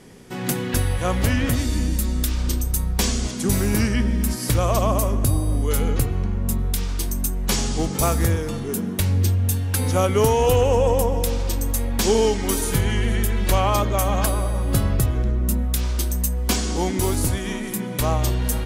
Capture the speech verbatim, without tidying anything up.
Yami itumisa kuwe uphakeme njalo ungusimanga ungusimanga